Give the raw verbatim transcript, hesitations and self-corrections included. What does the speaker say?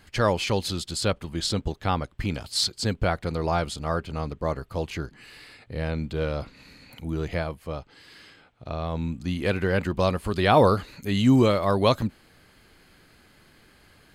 Charles Schulz's deceptively simple comic Peanuts, its impact on their lives and art and on the broader culture. And uh, we have uh, um, the editor, Andrew Blauner, for the hour. You uh, are welcome